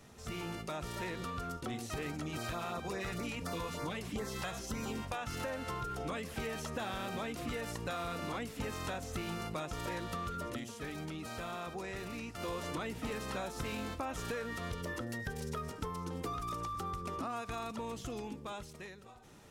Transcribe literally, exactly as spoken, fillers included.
Sin pastel, dicen mis abuelitos, no hay fiesta sin pastel. No hay fiesta, no hay fiesta, no hay fiesta sin pastel. Dicen mis abuelitos, no hay fiesta sin pastel. Hagamos un pastel.